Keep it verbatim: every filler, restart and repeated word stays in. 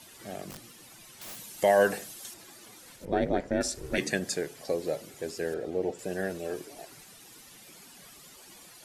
um, barred light like this, they tend to close up because they're a little thinner and they're